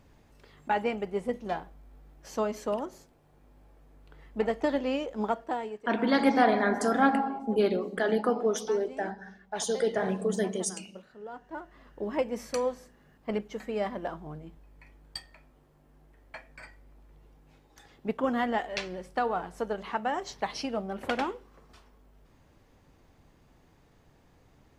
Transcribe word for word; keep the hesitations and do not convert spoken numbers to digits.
بعدين بدي زد لها صويا صوص. بدها تغلي مغطايه. Arpilaketaren altxorrak gero kaleko postu eta azoketan ikus daitezke. بالخلاطه وهيدي الصوص اللي بتشوفيها هلا هون بيكون هلا استوى صدر الحبش. رح شيله من الفرن